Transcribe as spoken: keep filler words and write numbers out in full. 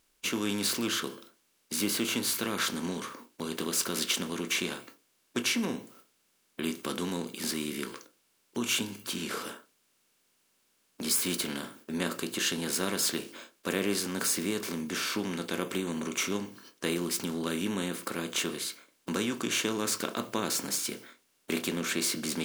Чего я не слышал. Здесь очень страшно, Мур, у этого сказочного ручья. Почему? Лид подумал и заявил. Очень тихо. Действительно, в мягкой тишине зарослей, прорезанных светлым, бесшумно-торопливым ручьем, таилась неуловимая вкрадчивость, баюкающая ласка опасности, прикинувшаяся безмятежной